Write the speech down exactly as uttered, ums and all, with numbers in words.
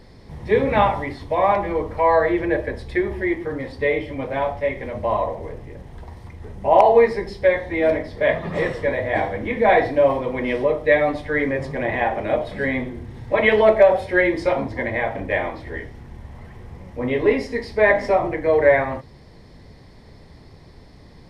Do not respond to a car even if it's two feet from your station without taking a bottle with you. Always expect the unexpected. It's going to happen. You guys know that when you look downstream, it's going to happen upstream. When you look upstream, something's going to happen downstream. When you least expect something to go down,